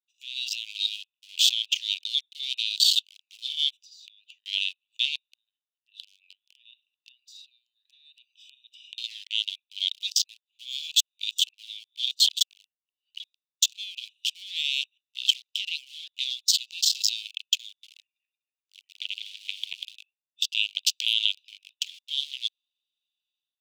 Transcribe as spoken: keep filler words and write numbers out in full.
Steam expanding the turbine.